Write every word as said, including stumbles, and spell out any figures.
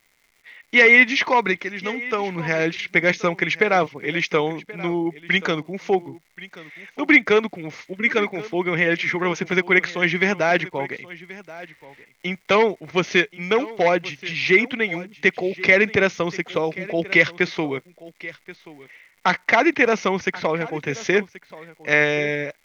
E aí eles descobrem que eles não estão no reality de pegação que eles esperavam. Eles estão no Brincando com Fogo. No Brincando com o Brincando com Fogo é um reality show pra você fazer conexões de verdade com alguém. Então, você não pode, de jeito nenhum, ter qualquer interação sexual com qualquer pessoa. A cada interação sexual que acontecer, é,